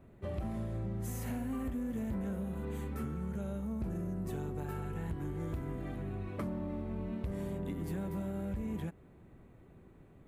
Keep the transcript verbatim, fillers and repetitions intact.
사르르며 불어오는 저 바람을 잊어버리라.